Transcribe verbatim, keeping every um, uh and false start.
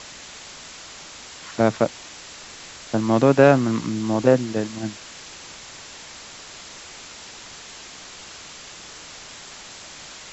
ف- ف- فالموضوع ده من من المواضيع المهمة.